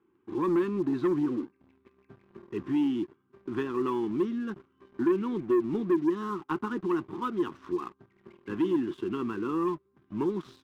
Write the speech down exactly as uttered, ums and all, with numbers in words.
romaine des environs. Et puis, vers l'an mille, le nom de Montbéliard apparaît pour la première fois. La ville se nomme alors Mons